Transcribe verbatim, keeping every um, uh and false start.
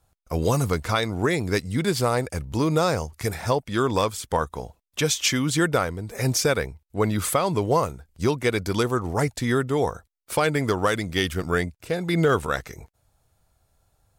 A one-of-a-kind ring that you design at Blue Nile can help your love sparkle. Just choose your diamond and setting. When you've found the one, you'll get it delivered right to your door. Finding the right engagement ring can be nerve-wracking.